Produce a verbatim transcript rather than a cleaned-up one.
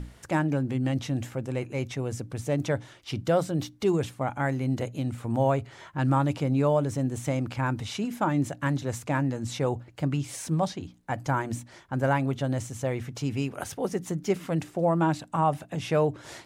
Scandal been mentioned for the Late Late Show as a presenter. She doesn't do it for our Linda in Fermoy. And Monica in Youghal is in the same camp. She finds Angela Scanlon's show can be smutty at times and the language unnecessary for T V. Well, I suppose it's a different format of a show.